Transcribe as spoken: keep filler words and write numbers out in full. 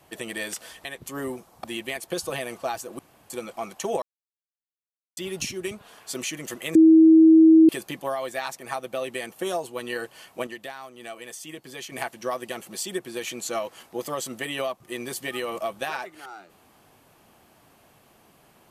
everything it is, and it through the advanced pistol handling class that we did on the, on the tour. Seated shooting, some shooting from inside, because people are always asking how the belly band fails when you're when you're down, you know, in a seated position, have to draw the gun from a seated position. So we'll throw some video up in this video of that. Recognize.